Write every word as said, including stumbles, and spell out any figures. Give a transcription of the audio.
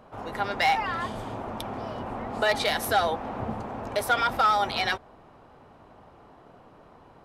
We coming back. But yeah, so it's on my phone and I'm